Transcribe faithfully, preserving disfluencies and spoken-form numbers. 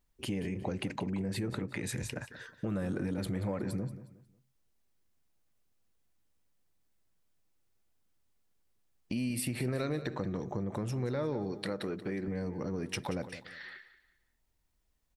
cualquier, cualquier combinación, creo que esa es la, una de, la- de las mejores, ¿no? Y sí, generalmente cuando, cuando consumo helado trato de pedirme algo, algo de chocolate.